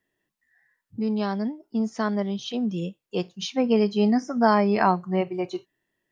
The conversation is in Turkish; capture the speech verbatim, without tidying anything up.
Dünyanın, insanların şimdi, geçmişi ve geleceği nasıl daha iyi algılayabilecek